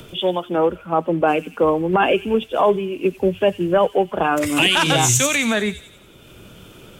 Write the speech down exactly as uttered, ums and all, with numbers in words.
zondag nodig gehad om bij te komen. Maar ik moest al die confetti wel opruimen. Ja. Sorry Marie.